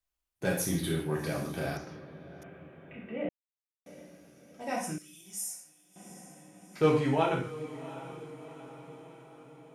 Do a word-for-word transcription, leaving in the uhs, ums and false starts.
That seems to have worked down the path. It did. I got some peas. So if you want to